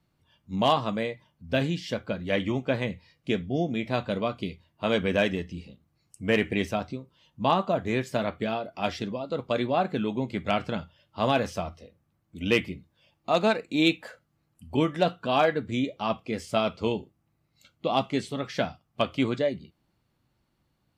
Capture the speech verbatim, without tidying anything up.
मां हमें दही शक्कर या यूं कहें कि मुंह मीठा करवा के हमें विदाई देती है। मेरे प्रिय साथियों, मां का ढेर सारा प्यार, आशीर्वाद और परिवार के लोगों की प्रार्थना हमारे साथ है। लेकिन अगर एक गुड लक कार्ड भी आपके साथ हो तो आपकी सुरक्षा पक्की हो जाएगी।